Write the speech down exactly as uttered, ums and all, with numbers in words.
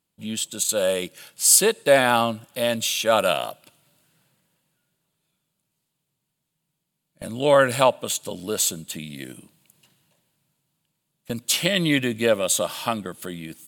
used to say, sit down and shut up. And Lord, help us to listen to you. Continue to give us a hunger for you.